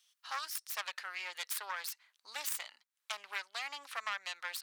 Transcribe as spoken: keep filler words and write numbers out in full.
Hosts of A Career That Soars listen, and we're learning from our members